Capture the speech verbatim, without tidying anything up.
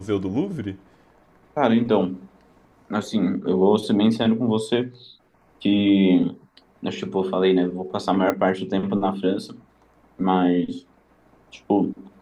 Museu do Louvre? Cara, então, assim, eu vou ser bem sincero com você que, eu, tipo, eu falei, né, eu vou passar a maior parte do tempo na França, mas, tipo,